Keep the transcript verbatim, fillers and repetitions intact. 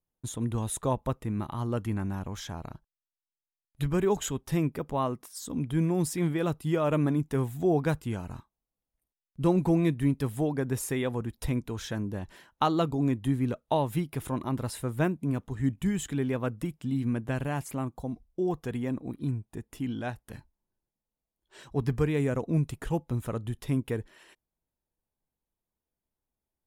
som du har skapat det med alla dina nära och kära. Du börjar också tänka på allt som du någonsin velat göra men inte vågat göra. De gånger du inte vågade säga vad du tänkte och kände. Alla gånger du ville avvika från andras förväntningar på hur du skulle leva ditt liv, men där rädslan kom återigen och inte tillät det. Och det börjar göra ont i kroppen för att du tänker: